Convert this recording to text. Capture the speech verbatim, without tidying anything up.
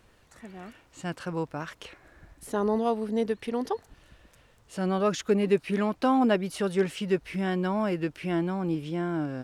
Très bien. C'est un très beau parc. C'est un endroit où vous venez depuis longtemps ? C'est un endroit que je connais depuis longtemps. On habite sur Diolfi depuis un an et depuis un an on y vient euh,